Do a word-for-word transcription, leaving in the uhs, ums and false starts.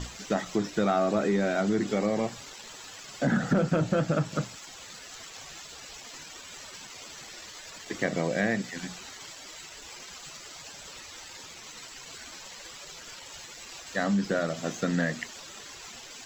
تحت كوستر على رأي أمير كرارة. ده كان روقان كمان. يا عم سهلة، هستناك.